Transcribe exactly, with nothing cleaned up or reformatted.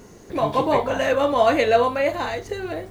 หมอก็บอกกันเลยว่าหมอเห็นแล้วว่าไม่หายใช่ไหม